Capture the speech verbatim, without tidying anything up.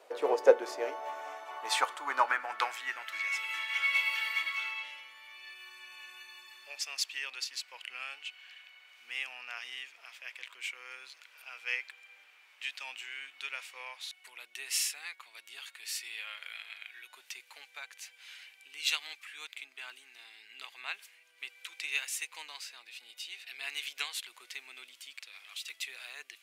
au stade de série, mais surtout énormément d'envie et d'enthousiasme. On s'inspire de Sea Sport Lounge, mais on arrive à faire quelque chose avec du tendu, de la force. Pour la D S cinq, on va dire que c'est euh, le côté compact, légèrement plus haute qu'une berline euh, normale, mais tout est assez condensé en définitive. Elle met en évidence le côté monolithique de l'architecture A E D.